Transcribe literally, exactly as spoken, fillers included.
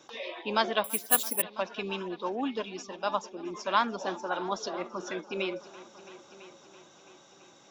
Rimasero a fissarsi per qualche minuto. Uldor li osservava scodinzolando senza dar mostre del consentimento.